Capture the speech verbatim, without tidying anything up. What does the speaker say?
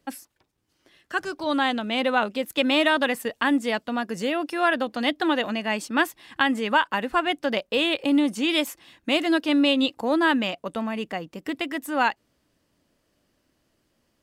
各コーナーへのメールは受付メールアドレスアンジーアットマーク ジェイオーキューアールドットネット までお願いします。アンジーはアルファベットで エーエヌジー です。メールの件名にコーナー名、お泊まり会テクテクツアー